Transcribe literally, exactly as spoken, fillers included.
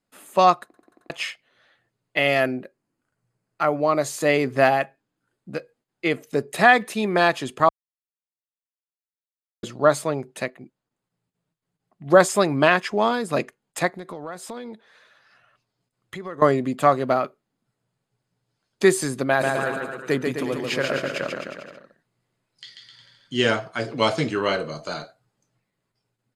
fuck match. And I want to say that the, if the tag team match is probably wrestling tech, wrestling match wise, like technical wrestling, people are going to be talking about this is the match that they beat the living shit out of each other. Yeah, I, well, I think you're right about that.